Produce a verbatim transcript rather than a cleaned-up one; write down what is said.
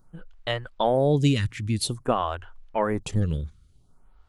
and all the attributes of God are eternal.